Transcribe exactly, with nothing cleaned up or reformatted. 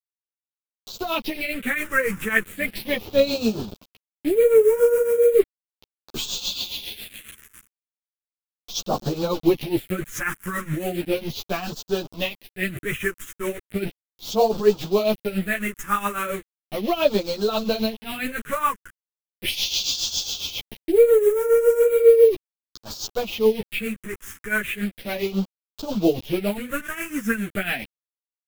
Starting in Cambridge at six fifteen. Stopping at Whittlesford, Saffron, Walden, Stansted, next in Bishop Stortford, Sawbridge Worth, and then it's Harlow. Arriving in London at nine o'clock. A special cheap excursion train to Walton on the Naze and back.